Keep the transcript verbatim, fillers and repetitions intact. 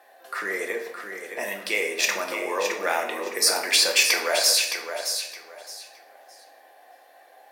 creative, creative, and engaged when the world around you is under such duress.